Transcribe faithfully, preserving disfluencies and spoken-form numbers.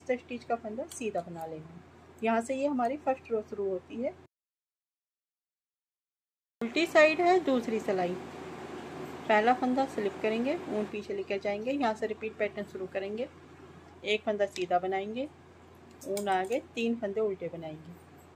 Stitch का फंदा सीधा बना लेना है। यहाँ से ये हमारी फर्स्ट रो शुरू होती है। उल्टी साइड है दूसरी सिलाई, पहला फंदा स्लिप करेंगे, ऊन पीछे लेकर जाएंगे, यहाँ से रिपीट पैटर्न शुरू करेंगे। एक फंदा सीधा बनाएंगे, ऊन आगे, तीन फंदे उल्टे बनाएंगे।